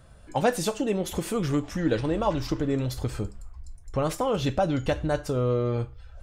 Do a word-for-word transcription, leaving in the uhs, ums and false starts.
En fait, c'est surtout des monstres feu que je veux plus, là. J'en ai marre de choper des monstres feu. Pour l'instant, j'ai pas de Catnat... Euh...